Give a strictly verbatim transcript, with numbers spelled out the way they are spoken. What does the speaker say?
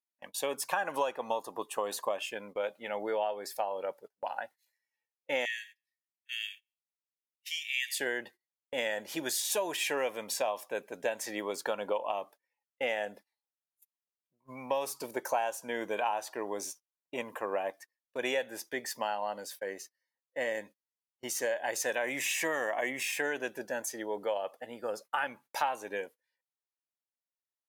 So it's kind of like a multiple choice question, but, you know, we'll always follow it up with why. And he answered, and he was so sure of himself that the density was going to go up. And most of the class knew that Oscar was incorrect, but he had this big smile on his face. And he said, I said, are you sure? Are you sure that the density will go up? And he goes, I'm positive.